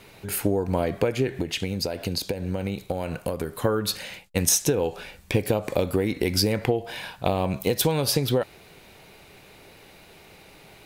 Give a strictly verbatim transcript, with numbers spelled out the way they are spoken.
for my budget, which means I can spend money on other cards and still pick up a great example. Um, it's one of those things where